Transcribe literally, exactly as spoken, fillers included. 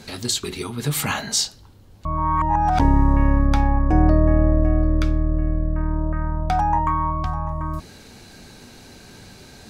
share this video with your friends.